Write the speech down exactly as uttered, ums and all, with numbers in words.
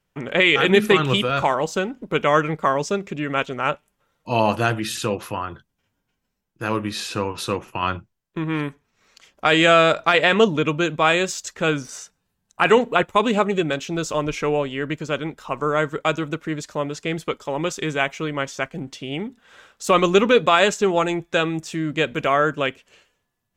Hey, I'd and if they keep Karlsson, Bedard and Karlsson, could you imagine that? Oh, that'd be so fun. That would be so, so fun. Mm-hmm. I uh I am a little bit biased because I don't I probably haven't even mentioned this on the show all year because I didn't cover either of the previous Columbus games, but Columbus is actually my second team. So I'm a little bit biased in wanting them to get Bedard. Like,